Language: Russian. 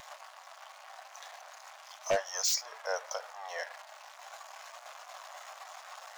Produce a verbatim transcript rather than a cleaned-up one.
А если это не...